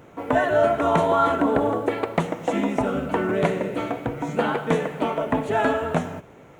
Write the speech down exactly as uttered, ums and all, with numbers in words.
Let her go on home. She's underage. She's not fit for the picture.